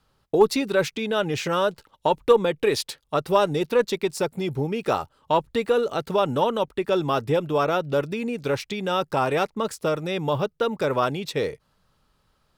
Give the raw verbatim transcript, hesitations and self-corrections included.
ઓછી દૃષ્ટિના નિષ્ણાત, ઓપ્ટોમેટ્રિસ્ટ અથવા નેત્ર ચિકિત્સકની ભૂમિકા ઓપ્ટિકલ અથવા નોન ઓપ્ટિકલ માધ્યમ દ્વારા દર્દીની દૃષ્ટિના કાર્યાત્મક સ્તરને મહત્તમ કરવાની છે.